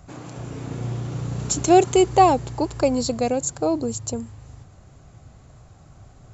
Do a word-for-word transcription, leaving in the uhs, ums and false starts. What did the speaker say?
четвертый этап кубка нижегородской области